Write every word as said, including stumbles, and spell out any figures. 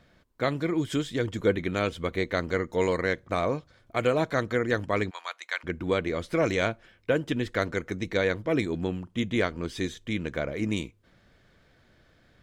Kanker usus yang juga dikenal sebagai kanker kolorektal adalah kanker yang paling mematikan kedua di Australia dan jenis kanker ketiga yang paling umum didiagnosis di negara ini.